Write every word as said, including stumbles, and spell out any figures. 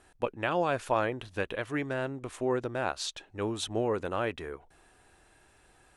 But now I find that every man before the mast knows more than I do.